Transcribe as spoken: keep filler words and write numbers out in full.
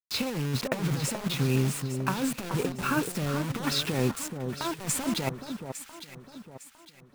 changed over the centuries, as did impasto and brushstrokes. Other subjects